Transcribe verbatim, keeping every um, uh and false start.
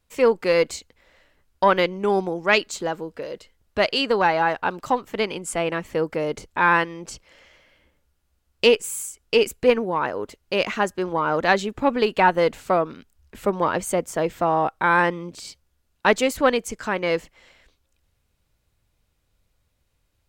feel good on a normal Rach level good. But either way, I, I'm confident in saying I feel good. And it's it's been wild. It has been wild, as you probably gathered from from what I've said so far. And I just wanted to kind of